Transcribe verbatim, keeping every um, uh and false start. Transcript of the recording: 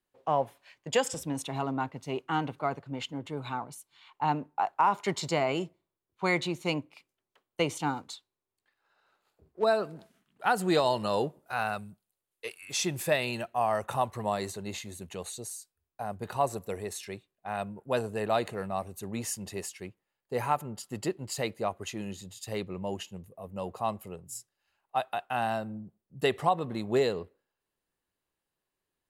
of the Justice Minister, Helen McEntee, and of Garda Commissioner Drew Harris. Um, after today, where do you think they stand? Well, as we all know, um, Sinn Féin are compromised on issues of justice uh, because of their history. Um, whether they like it or not, it's a recent history. They haven't, they didn't take the opportunity to table a motion of, of no confidence. I, I, um, they probably will